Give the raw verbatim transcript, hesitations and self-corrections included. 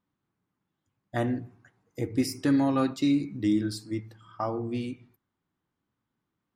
And epistemology deals with how we